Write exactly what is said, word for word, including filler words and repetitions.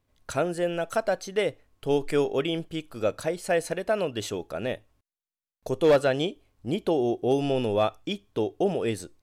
完全な形で東京オリンピックが開催されたのでしょうかね。ことわざに二兎を追う者は一兎をも得ず